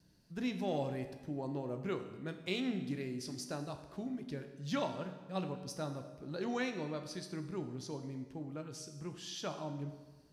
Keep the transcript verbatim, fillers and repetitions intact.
aldrig varit på Norra Brunn, men en grej som stand-up-komiker gör, jag har aldrig varit på stand-up, jo en gång var jag på Syster och Bror och såg min polares brorsa Amgen